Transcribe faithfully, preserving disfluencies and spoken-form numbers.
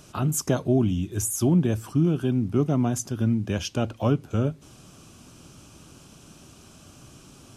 Ansgar Ohly ist Sohn der früheren Bürgermeisterin der Stadt Olpe.